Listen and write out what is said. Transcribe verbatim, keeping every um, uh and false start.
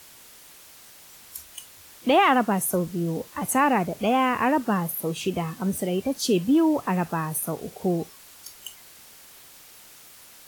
Ɗaya a raba sau biyu a tara da ɗaya a raba sau shida. Amsar ita ce biyu a raba sau uku.